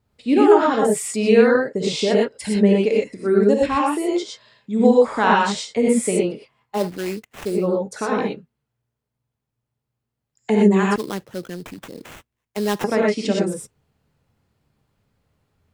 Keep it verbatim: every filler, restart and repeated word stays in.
If you don't know how to steer the ship to make it through the passage, you will crash and sink every single time. And that's what my program teaches. And that's what I teach on this